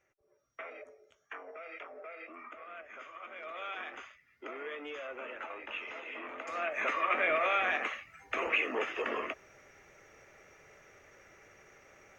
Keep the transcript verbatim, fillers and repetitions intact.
上に上がれ本気。おいおいおい。時もっとも。